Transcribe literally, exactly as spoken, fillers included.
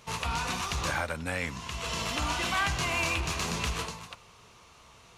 It had a name.